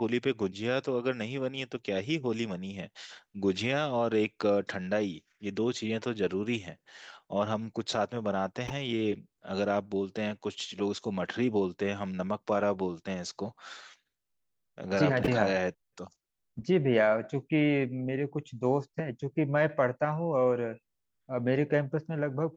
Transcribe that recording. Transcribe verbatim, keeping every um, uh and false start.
होली पे गुजिया तो अगर नहीं बनी है तो क्या ही होली मनी है। गुजिया और एक अ, ठंडाई, ये दो चीजें तो जरूरी हैं। और हम कुछ साथ में बनाते हैं ये। अगर आप बोलते हैं, कुछ लोग इसको मठरी बोलते हैं, हम नमक पारा बोलते हैं इसको, अगर जी हाँ, आपने जी हाँ। खाया है तो। जी भैया, चूंकि मेरे कुछ दोस्त हैं, चूंकि मैं पढ़ता हूँ और अ, मेरे कैंपस में लगभग